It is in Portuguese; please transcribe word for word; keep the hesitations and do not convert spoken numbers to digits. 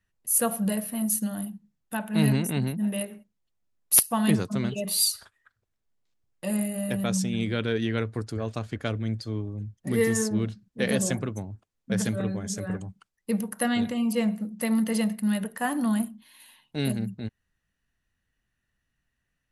Self-defense, não é? Para aprender a Uhum, se uhum, defender, principalmente com exatamente. mulheres. É pá, assim, e Eh, agora, e agora Portugal está a ficar muito, muito eh, inseguro. É, é Verdade, sempre bom. É sempre verdade, bom, é sempre verdade. bom. E porque também É. tem gente, tem muita gente que não é de cá, não é? Eh, Uhum, uhum.